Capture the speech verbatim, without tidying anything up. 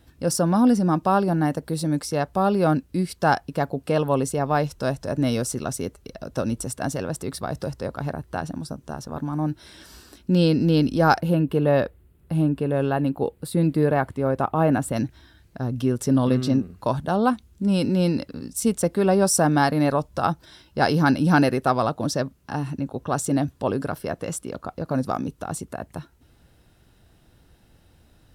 jossa on mahdollisimman paljon näitä kysymyksiä ja paljon yhtä ikään kuin kelvollisia vaihtoehtoja, että ne ei ole sellaisia, että on itsestään selvästi yksi vaihtoehto, joka herättää semmoista, että tämä se varmaan on. Niin, niin, ja henkilö, henkilöllä niin kuin syntyy reaktioita aina sen uh, guilty knowledgein mm. kohdalla, niin, niin sitten se kyllä jossain määrin erottaa ja ihan, ihan eri tavalla kuin se äh, niin kuin klassinen polygrafiatesti, joka, joka nyt vaan mittaa sitä, että